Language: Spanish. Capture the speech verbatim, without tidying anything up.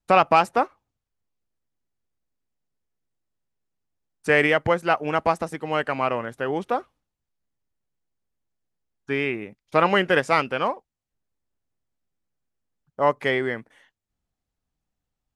sea, la pasta sería pues la, una pasta así como de camarones. ¿Te gusta? Sí, suena muy interesante, ¿no? Ok, bien.